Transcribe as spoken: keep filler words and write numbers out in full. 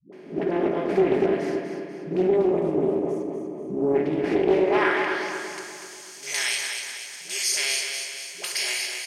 Nine. You say, okay.